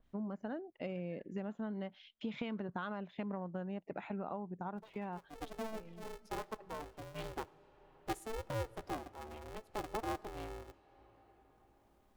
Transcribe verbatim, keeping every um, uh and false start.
مثلا آه، زي مثلا في خيم بتتعمل، خيم رمضانيه بتبقى حلوه قوي، بيتعرض فيها الناس بصراحه حلوه قوي. بس نيجي للفطار بقى، يعني نفطر بره تمام.